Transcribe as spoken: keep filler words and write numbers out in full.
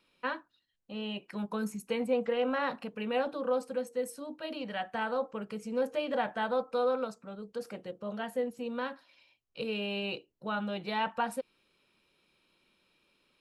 eh, con consistencia en crema, que primero tu rostro esté súper hidratado, porque si no está hidratado, todos los productos que te pongas encima, eh, cuando ya pase